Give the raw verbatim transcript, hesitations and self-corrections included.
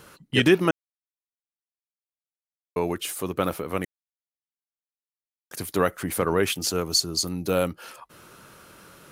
You yep. did mention, which for the benefit of any Active Directory Federation services, and um,